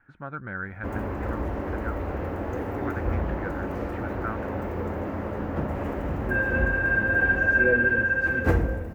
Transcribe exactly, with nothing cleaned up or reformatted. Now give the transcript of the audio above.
His mother Mary had been betrothed to Joseph. Before they came together, she was found to